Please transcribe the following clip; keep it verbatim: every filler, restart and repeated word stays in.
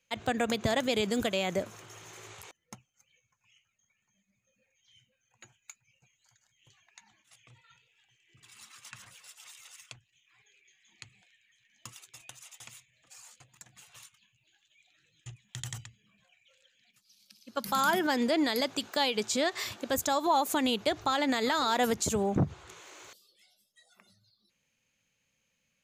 Add பண்ணுறோமே தவிர வேறு எதுவும் கிடையாது. இப்போ பால் வந்து நல்லா திக்காயிடுச்சு. இப்போ ஸ்டவ் ஆஃப் பண்ணிவிட்டு பாலை நல்லா ஆற வச்சுருவோம்.